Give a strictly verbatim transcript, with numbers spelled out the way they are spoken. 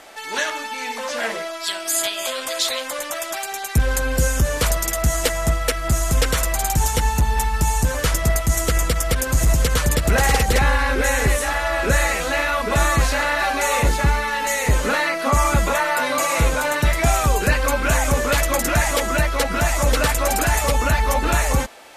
Lamborghini chain. Yo, say it on the track.